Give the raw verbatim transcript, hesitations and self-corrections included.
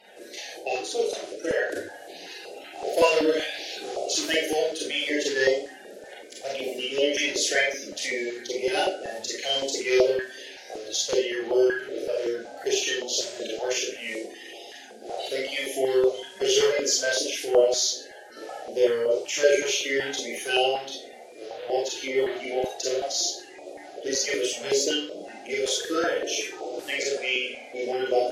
Uh, so let's have a prayer. Father, we're so thankful to be here today. I give you the energy and strength to, to get up and to come together uh, to study your word with other Christians and to worship you. Uh, thank you for preserving this message for us. There are treasures here to be found. We want to hear what you want to tell us. Please give us wisdom, give us courage, things that we, we learn about